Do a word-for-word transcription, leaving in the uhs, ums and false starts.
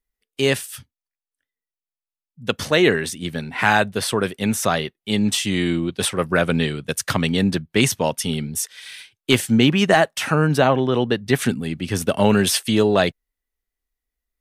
if the players even had the sort of insight into the sort of revenue that's coming into baseball teams, if maybe that turns out a little bit differently because the owners feel like